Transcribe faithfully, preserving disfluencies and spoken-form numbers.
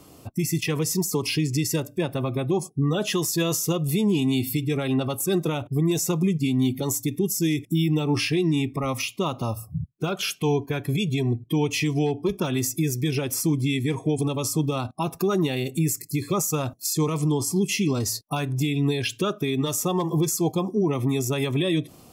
тысяча восемьсот шестьдесят пятого годов начался с обвинений Федерального центра в несоблюдении Конституции и нарушении прав штатов. Так что, как видим, то, чего пытались избежать судьи Верховного суда, отклоняя иск Техаса, все равно случилось. Отдельные штаты на самом высоком уровне заявляют,